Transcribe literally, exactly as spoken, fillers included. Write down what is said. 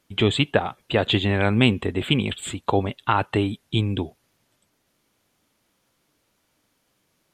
religiosità piace generalmente definirsi come atei indù.